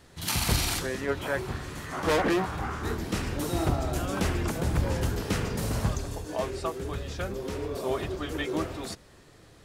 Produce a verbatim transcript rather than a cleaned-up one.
Radio check. Copy. On south position, so it will be good to